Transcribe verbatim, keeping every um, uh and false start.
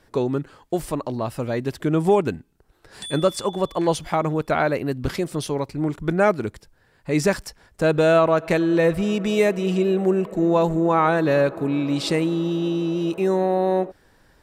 komen of van Allah verwijderd kunnen worden. En dat is ook wat Allah subhanahu wa ta'ala in het begin van Surat al-Mulk benadrukt. Hij zegt, Tabarakalladhi biyadihi al-mulku wa huwa ala kulli shay'in